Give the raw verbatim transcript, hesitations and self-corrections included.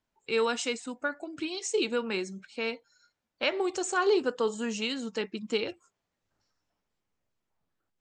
eu achei super compreensível mesmo, porque é muita saliva todos os dias, o tempo inteiro.